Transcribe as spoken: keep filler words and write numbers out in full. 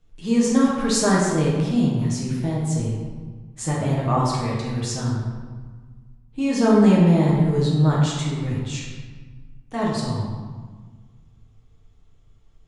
"He is not precisely a king, as you fancy," said Anne of Austria to her son. "He is only a man who is much too rich. That is all."